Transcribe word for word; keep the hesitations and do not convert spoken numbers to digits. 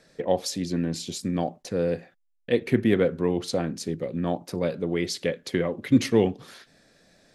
the off season is just not to. It could be a bit bro science-y, but not to let the waist get too out of control.